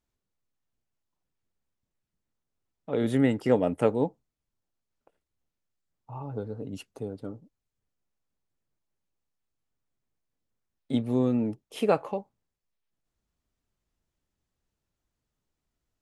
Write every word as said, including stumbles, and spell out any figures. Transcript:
아, 요즘에 인기가 많다고? 아, 여자 이십 대 여자. 이분 키가 커?